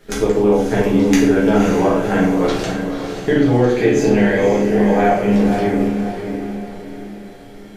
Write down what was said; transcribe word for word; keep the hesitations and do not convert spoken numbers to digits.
Slip a little penny into their done it a lot of times. But here's the worst case scenario, what will happen if you